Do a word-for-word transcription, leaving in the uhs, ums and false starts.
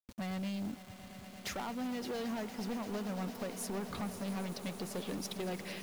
planning. Traveling is really hard because we don't live in one place, so we're constantly having to make decisions to be like,